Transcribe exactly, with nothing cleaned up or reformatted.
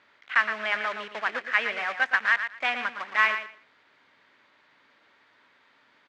ทางโรงแรมเรามีประวัติลูกค้าอยู่แล้วก็สามารถแจ้งมาก่อนได้